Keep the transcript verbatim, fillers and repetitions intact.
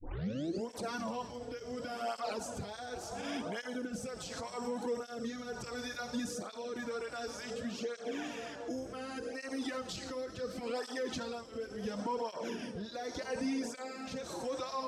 تنها مونده بودم از ترس، نمیدونستم چی کار بکنم. یه مرتبه دیدم یه سواری داره نزدیک میشه، اومد نمیگم چی کار که فقط یه کلمه بهت میگم، بابا لگدی زن که خدا